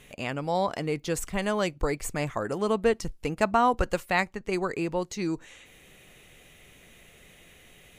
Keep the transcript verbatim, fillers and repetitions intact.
animal, and it just kind of like breaks my heart a little bit to think about. But the fact that they were able to